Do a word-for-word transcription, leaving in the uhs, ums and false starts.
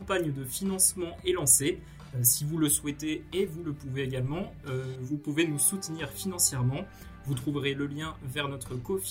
campagne de financement est lancée. Euh, si vous le souhaitez et vous le pouvez également, euh, vous pouvez nous soutenir financièrement. Vous trouverez le lien vers notre co-financement